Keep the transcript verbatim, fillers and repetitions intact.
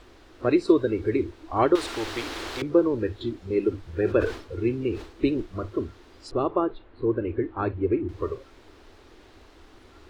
பரிசோதனைகளில் otoscopy, tympanometry, மேலும் weber, Rinne, ping மற்றும் ஸ்வாபாச் சோதனைகள் ஆகியவை உட்படும்.